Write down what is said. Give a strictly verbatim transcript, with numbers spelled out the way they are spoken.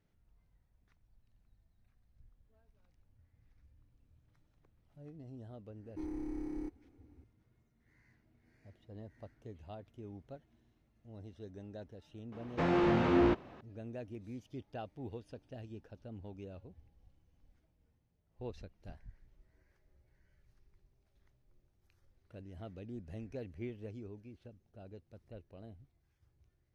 अरे नहीं, यहाँ बंदर। अब चले पक्के घाट के ऊपर, वहीं से गंगा का सीन बनेगा। गंगा के बीच की टापू हो सकता है कि ख़त्म हो गया हो हो सकता है। कल यहाँ बड़ी भयंकर भीड़ रही होगी, सब कागज़ पत्तर पड़े हैं।